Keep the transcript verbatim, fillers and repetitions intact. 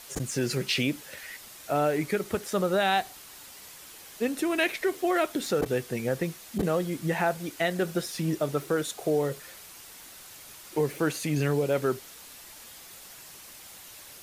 licenses were cheap. Uh, you could have put some of that into an extra four episodes. I think. I think you know you, you have the end of the se- of the first core or first season or whatever